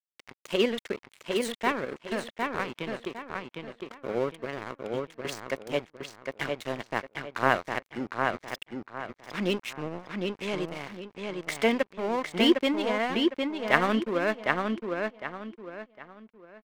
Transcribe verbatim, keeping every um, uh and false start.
Tail a twig, tail a sparrow, tail a sparrow, right in a ditch, right in a ditch. All's well out, all's well out, the head, brisk the tail, turn it back, now I'll that, you, I'll that, you, I'll that. One inch more, one inch, nearly there, nearly extend a paw, leap in the air, leap in the air, down to earth, down to earth, down to earth, down to earth.